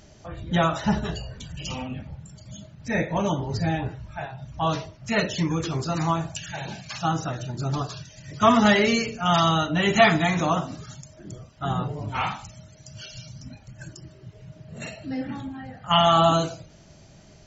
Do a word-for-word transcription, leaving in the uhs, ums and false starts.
有，即係嗰度冇聲。係啊。哦，即係全部重新開。係啊。刪晒重新開。咁喺誒，你聽唔聽到啊？啊。嚇？未開麥啊？